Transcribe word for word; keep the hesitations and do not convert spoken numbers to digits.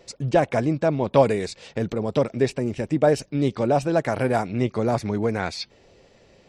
ya calientan motores. El promotor de esta iniciativa es Nicolás de la Carrera. Nicolás, muy buenas.